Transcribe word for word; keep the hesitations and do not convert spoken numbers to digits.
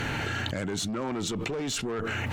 and is known as a place where